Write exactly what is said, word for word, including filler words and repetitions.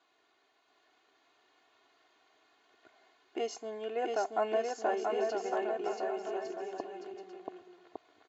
песня niletto анесса я тебя люблю